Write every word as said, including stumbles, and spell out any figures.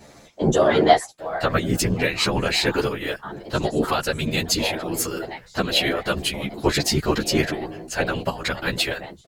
他们已经忍受了十个多月，他们无法在明年继续如此，他们需要当局或是机构的介入才能保证安全。